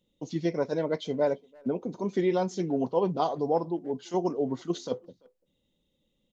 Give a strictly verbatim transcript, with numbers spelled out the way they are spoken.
وفي فكره تانيه ما جاتش في بالك، ان ممكن تكون فريلانسنج ومرتبط بعقده برضه وبشغل وبفلوس ثابته.